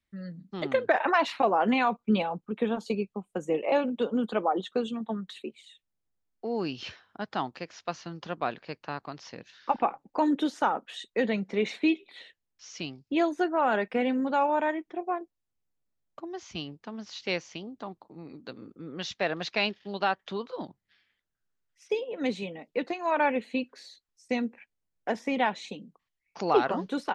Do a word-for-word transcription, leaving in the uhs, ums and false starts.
Hum. Então, Hum, pá, mais falar, nem a opinião, porque eu já sei o que é que vou fazer. Eu, do- no trabalho, as coisas não estão muito fixe. ui, então, o que é que se passa no trabalho? O que é que está a acontecer? Opa, como tu sabes, eu tenho três filhos Sim. e eles agora querem mudar o horário de trabalho. Como assim? Então, mas isto é assim? Então, com- de- mas espera, mas querem mudar tudo? Sim, imagina, eu tenho um horário fixo, sempre, a sair às cinco. E como Claro. tu, sa